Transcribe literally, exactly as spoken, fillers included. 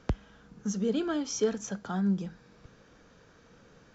забери мое сердце канги.